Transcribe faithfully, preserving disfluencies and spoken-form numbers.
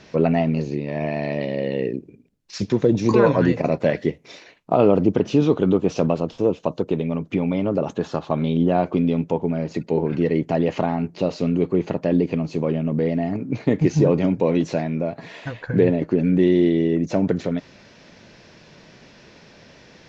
Con la Nemesi. eh, Se tu fai judo Come odi mai? karateki. Allora, di preciso credo che sia basato dal fatto che vengono più o meno dalla stessa famiglia, quindi è un po' come si può dire Italia e Francia, sono due quei fratelli che non si vogliono bene, che si odiano un po' a vicenda. Ok. Bene, quindi diciamo principalmente